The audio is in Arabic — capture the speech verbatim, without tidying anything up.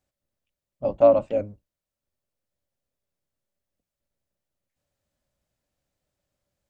لو تعرف يعني.